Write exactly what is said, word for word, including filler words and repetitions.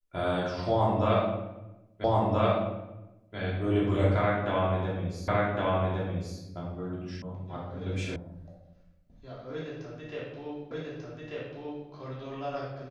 Eee, şu anda şu anda, eee, böyle bırakarak devam edemeyiz. Bırakarak devam edemeyiz. Ben böyle düşünüyorum. Hakkında bir şey. Ya öyle tabii de bu öyle tabii de bu koridorlar hakkında